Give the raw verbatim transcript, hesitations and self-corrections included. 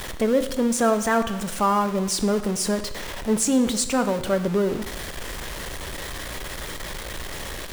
They lift themselves out of the fog and smoke and soot, and seem to struggle toward the blue.